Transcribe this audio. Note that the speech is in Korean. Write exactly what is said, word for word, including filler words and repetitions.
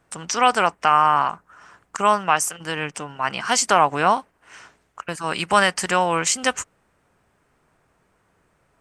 좀 줄어들었다. 그런 말씀들을 좀 많이 하시더라고요. 그래서 이번에 들여올 신제품,